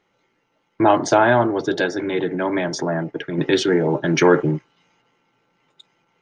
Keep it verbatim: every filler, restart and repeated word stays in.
Mount Zion was a designated no-man's land between Israel and Jordan.